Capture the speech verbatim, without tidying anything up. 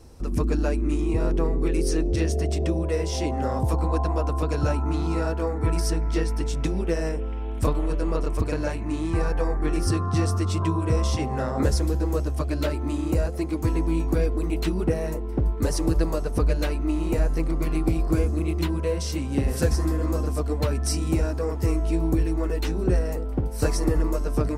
Motherfucker like me, I don't really suggest that you do that shit. Nah, fucking with a motherfucker like me, I don't really suggest that you do that. Fucking with a motherfucker like me, I don't really suggest that you do that shit. Nah, messing with a motherfucker like me, I think I really regret when you do that. Messing with a motherfucker like me, I think I really regret when you do that shit, yeah. Flexing in a motherfucking white tee, I don't think you really wanna do that. Flexing in a motherfucking